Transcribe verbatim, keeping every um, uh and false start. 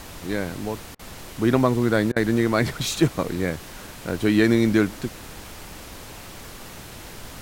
예, 뭐, 뭐 이런 방송이 다 있냐 이런 얘기 많이 하시죠. 예, 저희 예능인들 특